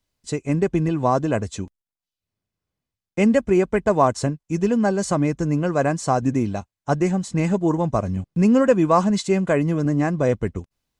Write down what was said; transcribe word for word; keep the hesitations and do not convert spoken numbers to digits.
ചെ എന്റെ പിന്നിൽ വാതിലടച്ചു. എന്റെ പ്രിയപ്പെട്ട വാട്സൺ, ഇതിലും നല്ല സമയത്ത് നിങ്ങൾ വരാൻ സാധ്യതയില്ല, അദ്ദേഹം സ്നേഹപൂർവ്വം പറഞ്ഞു. നിങ്ങളുടെ വിവാഹനിശ്ചയം കഴിഞ്ഞുവെന്ന് ഞാൻ ഭയപ്പെട്ടു.